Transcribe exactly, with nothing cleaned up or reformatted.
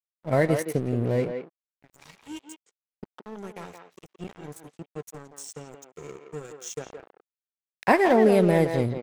Artist to me, like. Oh my gosh, if he puts on such a good show. I can only imagine.